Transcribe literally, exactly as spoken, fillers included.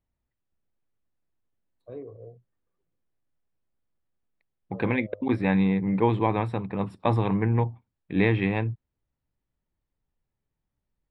ايوه ايوه. وكمان آه، اتجوز، يعني متجوز واحدة مثلا كانت أصغر منه، اللي هي جيهان.